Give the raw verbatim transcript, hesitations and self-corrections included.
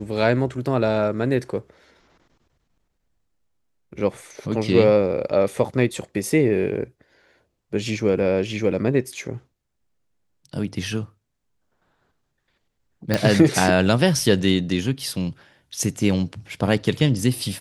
vraiment tout le temps à la manette, quoi. Genre, f- quand je joue Ok. à, à Fortnite sur P C, euh, bah, j'y joue à la, j'y joue à la manette, tu vois. Ah oui, t'es chaud. Mais à, à l'inverse, il y a des, des jeux qui sont. C'était, on, je parlais avec quelqu'un, il me disait FIFA.